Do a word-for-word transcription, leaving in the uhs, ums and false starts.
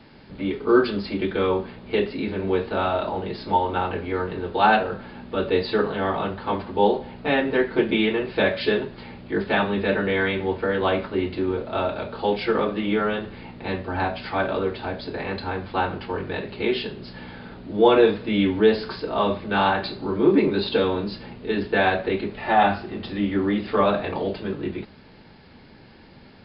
The urgency to go hits even with uh, only a small amount of urine in the bladder, but they certainly are uncomfortable, and there could be an infection. Your family veterinarian will very likely do a, a culture of the urine and perhaps try other types of anti-inflammatory medications. One of the risks of not removing the stones is that they could pass into the urethra and ultimately become